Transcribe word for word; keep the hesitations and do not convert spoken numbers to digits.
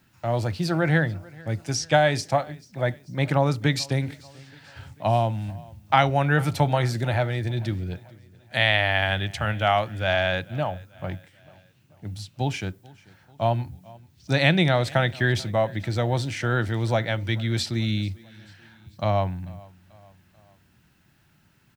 I was like, he's a red herring. Like, this guy's ta- like making all this big stink. Um, I wonder if the Toll Monkeys is going to have anything to do with it. And it turned out that no, like, it was bullshit. Um, the ending I was kind of curious about because I wasn't sure if it was like ambiguously, um,